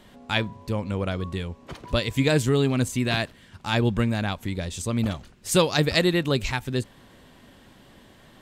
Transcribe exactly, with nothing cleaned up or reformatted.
I don't know what I would do. But if you guys really want to see that, I will bring that out for you guys. Just let me know. So I've edited like half of this